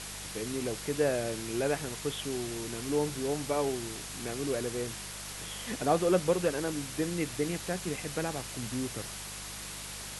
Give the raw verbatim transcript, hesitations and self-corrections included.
فاهمني؟ لو كده لا احنا نخش ونعمله واحد في واحد بقى ونعمله قلبان. انا عاوز اقولك برضه يعني انا من ضمن الدنيا بتاعتي بحب العب على الكمبيوتر.